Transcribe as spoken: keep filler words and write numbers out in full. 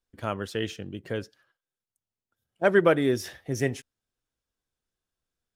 conversation, because everybody is is interested